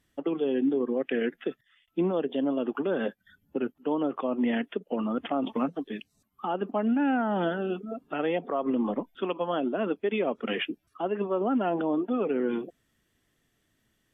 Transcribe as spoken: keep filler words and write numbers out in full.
நடுவுல இருந்து ஒரு ஓட்டை எடுத்து இன்னொரு ஜன்னல் அதுக்குள்ள ஒரு டோனர் கார்னியா எடுத்து போகணும். அது டிரான்ஸ்பிளான்ட் பேர். அது பண்ண நிறைய ப்ராப்ளம் வரும், சுலபமா இல்லை, அது பெரிய ஆப்ரேஷன். அதுக்கு பதிலாக நாங்க வந்து ஒரு